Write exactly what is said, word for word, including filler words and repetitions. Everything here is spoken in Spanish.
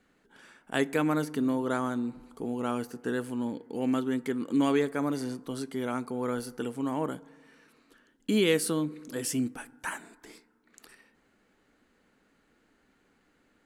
Hay cámaras que no graban como graba este teléfono, o más bien que no había cámaras entonces que graban como graba este teléfono ahora. Y eso es impactante.